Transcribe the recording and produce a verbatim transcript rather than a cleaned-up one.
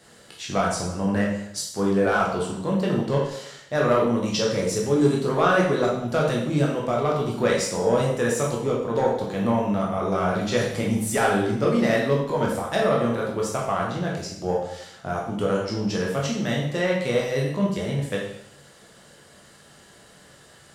ci va, insomma, non è spoilerato sul contenuto. E allora uno dice, ok, se voglio ritrovare quella puntata in cui hanno parlato di questo, o è interessato più al prodotto che non alla ricerca iniziale dell'indovinello, come fa? E allora abbiamo creato questa pagina che si può eh, appunto raggiungere facilmente, che contiene in effetti